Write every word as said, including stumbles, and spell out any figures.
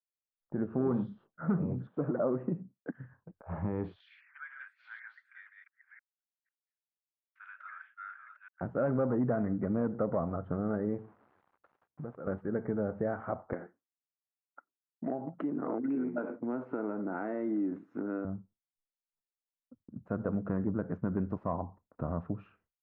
تليفون. ماشي. مش ماشي. سهل قوي. ماشي. هسألك بقى بعيد عن الجماد طبعا، عشان انا ايه، بسأل اسئلة كده فيها حبكة. ممكن اقول لك مثلا عايز آه، تصدق ممكن اجيب لك اسم بنت صعب متعرفوش.